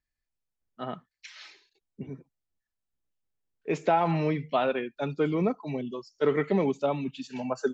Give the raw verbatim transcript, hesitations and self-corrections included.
Ajá. Estaba muy padre, tanto el uno como el dos, pero creo que me gustaba muchísimo más el